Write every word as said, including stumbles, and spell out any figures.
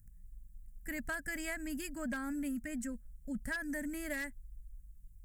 कृपा करियै मिगी गोदाम नेईं भेजो, उत्थै अंदर न्हेरा ऐ।